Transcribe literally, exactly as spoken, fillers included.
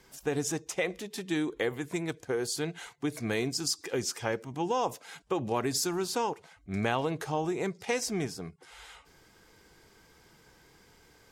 that has attempted to do everything a person with means is, is capable of. But what is the result? Melancholy and pessimism.